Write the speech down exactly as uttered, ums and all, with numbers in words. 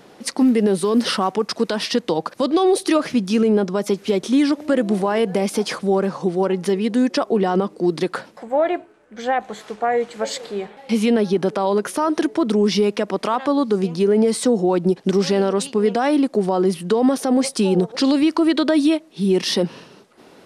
Комбінезон, шапочку та щиток. В одному з трьох відділень на двадцять п'ять ліжок перебуває десять хворих, говорить завідуюча Уляна Кудрик. Хворі вже поступають важкі. Зінаїда та Олександр – подружжя, яке потрапило до відділення сьогодні. Дружина розповідає, лікувались вдома самостійно. Чоловікові, додає, гірше.